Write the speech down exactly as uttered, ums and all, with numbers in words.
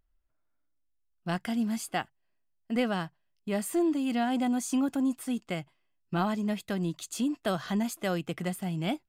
わかりました。では、休んでいる間の仕事について、周りの人にきちんと話しておいてくださいね。